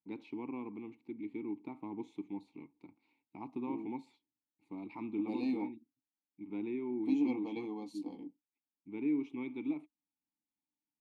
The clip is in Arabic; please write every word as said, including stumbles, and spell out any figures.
جاتش بره، ربنا مش كاتب لي خير وبتاع، فهبص في مصر وبتاع. قعدت ادور في مم. مصر، فالحمد لله برضه فاليو يعني فاليو مفيش غير ويشنر فاليو بس وشنايدر. تقريبا. فاليو وشنايدر لا